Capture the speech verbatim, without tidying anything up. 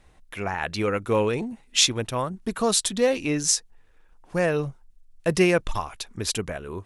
"Glad you're a-going," she went on, "because today is, well, a day apart, Mister Bellew.